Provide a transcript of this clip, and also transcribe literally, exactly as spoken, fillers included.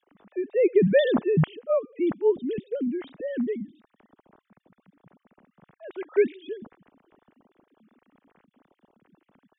to take advantage of people's misunderstandings. As a Christian,